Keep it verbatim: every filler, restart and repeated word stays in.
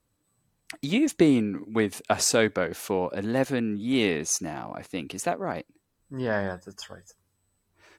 You've been with Asobo for eleven years now, I think. Is that right? Yeah, yeah, that's right.